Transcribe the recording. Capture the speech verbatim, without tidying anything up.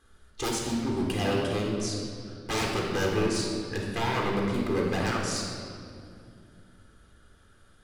Just people who carry canes, barefoot burglars, and fawn on the people of the house.